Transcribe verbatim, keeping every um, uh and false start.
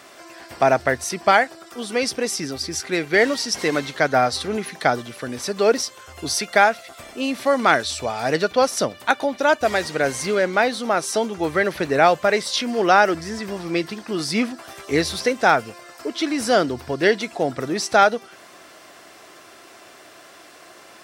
Para participar, os M E Is precisam se inscrever no Sistema de Cadastro Unificado de Fornecedores, o SICAF, e informar sua área de atuação. A Contrata Mais Brasil é mais uma ação do governo federal para estimular o desenvolvimento inclusivo e sustentável, utilizando o poder de compra do Estado